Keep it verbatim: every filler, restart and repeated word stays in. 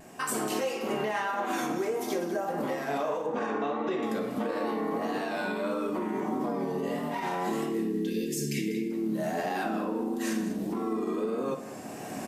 Take me now with your love now. I think I'm ready now. Yeah. Intoxicate now.